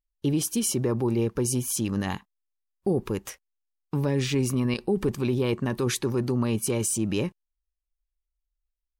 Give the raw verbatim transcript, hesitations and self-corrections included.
и вести себя более позитивно. Опыт. Ваш жизненный опыт влияет на то, что вы думаете о себе?